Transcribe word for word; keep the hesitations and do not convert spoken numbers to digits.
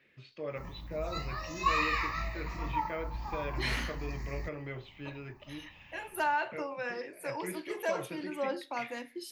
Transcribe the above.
história pros caras aqui, né? E eu tenho que ter fingir cara de sério, né? Ficar dando bronca nos meus filhos aqui. Exato, velho. É, é o que, que seus filhos hoje que... fazem é